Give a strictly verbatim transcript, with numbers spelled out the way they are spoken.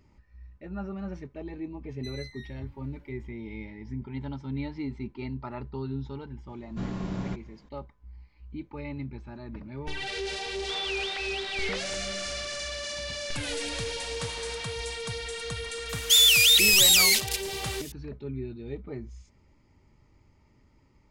Es más o menos aceptable el ritmo que se logra escuchar al fondo, que se sincronizan los sonidos y si quieren parar todo de un solo, del solo le dan que dice stop y pueden empezar de nuevo. Y bueno, esto ha sido todo el video de hoy, pues